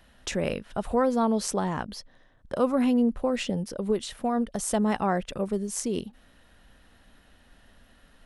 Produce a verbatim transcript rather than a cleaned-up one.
trave of horizontal slabs, the overhanging portions of which formed a semi-arch over the sea.